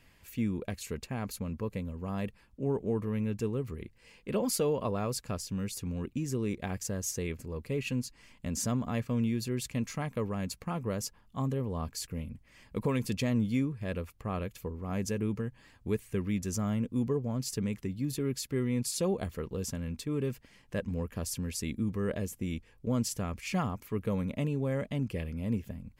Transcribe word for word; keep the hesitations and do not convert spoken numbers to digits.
few extra taps when booking a ride or ordering a delivery. It also allows customers to more easily access saved locations, and some iPhone users can track a ride's progress on their lock screen. According to Jen Yu, head of product for rides at Uber, with the redesign, Uber wants to make the user experience so effortless and intuitive that more customers see Uber as the one-stop shop for going anywhere and getting anything.